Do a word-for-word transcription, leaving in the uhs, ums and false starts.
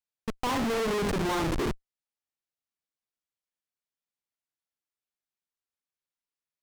Five millimeters warranty.